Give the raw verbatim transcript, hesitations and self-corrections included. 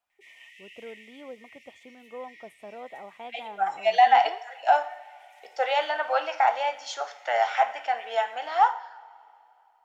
وتروليه وممكن تحشيه من جوه مكسرات او حاجه ايوه هي او لا لا كده. الطريقه الطريقه اللي انا بقولك عليها دي، شفت حد كان بيعملها